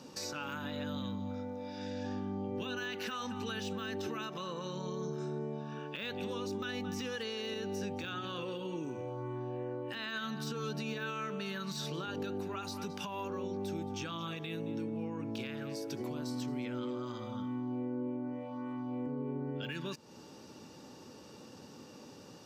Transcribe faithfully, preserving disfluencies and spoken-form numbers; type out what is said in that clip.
exile. When I accomplished my travel, it was my duty to go enter the army and slug across the portal to join in the war against Equestria. And it was